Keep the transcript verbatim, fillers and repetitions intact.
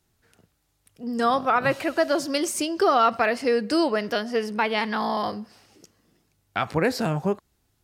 No, a ver, creo que en dos mil cinco apareció YouTube, entonces vaya, no... Ah, por eso, a lo mejor